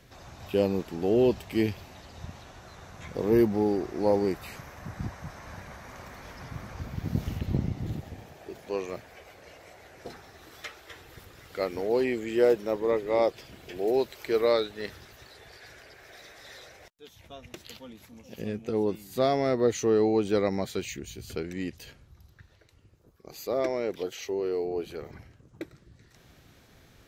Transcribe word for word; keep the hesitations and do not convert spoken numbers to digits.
Тянут лодки, рыбу ловить. Тут можно каноэ взять на прокат, лодки разные. Это вот самое большое озеро Массачусетса. Вид на самое большое озеро.